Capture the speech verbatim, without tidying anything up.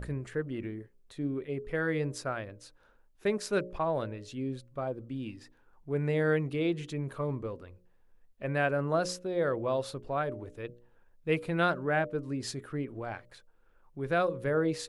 contributor to apiarian science, thinks that pollen is used by the bees when they are engaged in comb building, and that unless they are well supplied with it, they cannot rapidly secrete wax without very